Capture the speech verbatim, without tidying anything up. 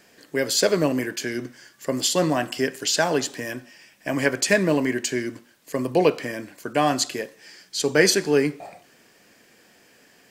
We have a seven millimeter tube from the Slimline kit for Sally's pen, and we have a ten millimeter tube from the Bullet pen for Don's kit. So basically,